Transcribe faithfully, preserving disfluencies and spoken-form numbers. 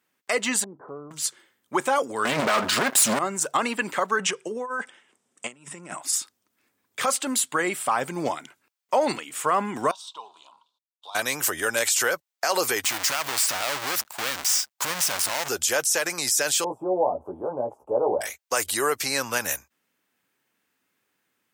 edges and curves without worrying about drips, runs, uneven coverage, or anything else. Custom Spray five in one. Only from Rust-Oleum. Planning for your next trip? Elevate your travel style with Quince. Quince has all the jet-setting essentials you'll want for your next getaway, like European linen,